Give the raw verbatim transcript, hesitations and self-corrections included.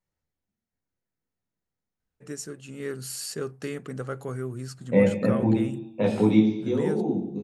Ter seu dinheiro, seu tempo, ainda vai correr o risco de É, é machucar por, alguém, é por isso não que é mesmo? eu